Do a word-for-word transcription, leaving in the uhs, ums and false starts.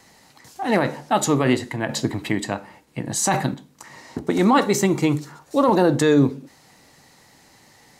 Anyway, that's all ready to connect to the computer in a second. But you might be thinking, what am I going to do